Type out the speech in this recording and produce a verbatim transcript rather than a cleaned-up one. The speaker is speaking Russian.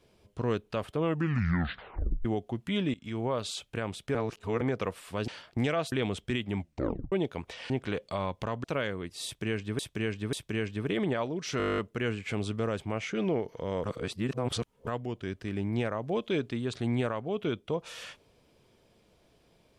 про этот автомобиль есть. Его купили, и у вас прям с первых километров возник не раз проблемы с передним парктроником. Возникли, а, пробытраивайтесь прежде, прежде, прежде времени, а лучше, прежде чем забирать машину, а, сидеть там, работает или не работает, и если не работает, то